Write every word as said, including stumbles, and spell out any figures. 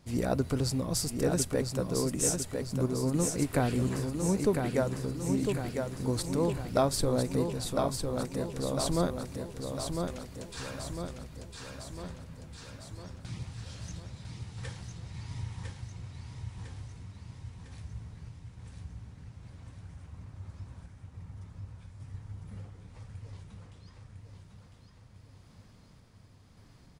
enviado pelos nossos telespectadores, Bruno e Karina. Muito obrigado pelo vídeo. Gostou? Dá o seu like aí, pessoal. Até a próxima. Até a próxima. Até a próxima. Até a próxima.